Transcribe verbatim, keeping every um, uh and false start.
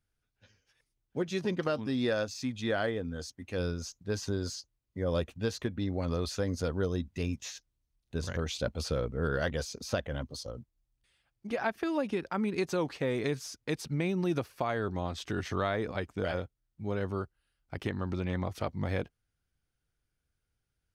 What do you think about the uh, C G I in this? Because this is, you know, like this could be one of those things that really dates this right. first episode, or I guess second episode. Yeah, I feel like it. I mean, it's okay. It's it's mainly the fire monsters, right? Like the right. whatever. I can't remember the name off the top of my head.